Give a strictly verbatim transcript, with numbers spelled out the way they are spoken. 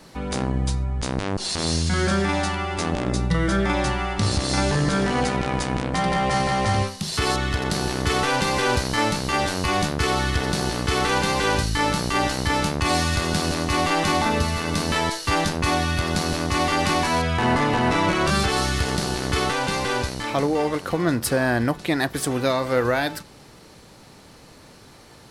Hallo og velkommen til nok en episode av Rad